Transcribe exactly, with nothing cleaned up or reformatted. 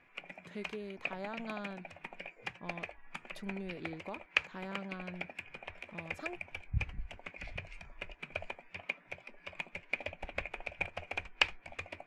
되게 다양한 어, 종류의 일과 다양한 어, 상